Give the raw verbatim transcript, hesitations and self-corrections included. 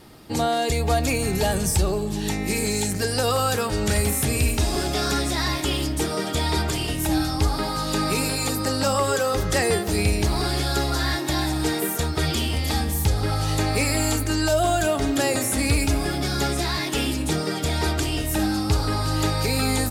So he's the Lord of mercy. He's the Lord of David. He's the Lord of mercy.